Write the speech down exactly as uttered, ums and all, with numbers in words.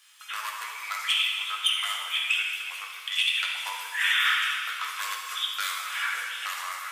Cała kolumna wyścigu zatrzymała się, wszyscy motocykliści, samochody, grupa lottosudarów stała